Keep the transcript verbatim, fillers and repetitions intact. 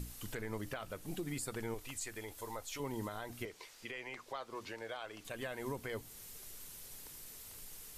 tutte le novità dal punto di vista delle notizie e delle informazioni, ma anche direi nel quadro generale italiano e europeo.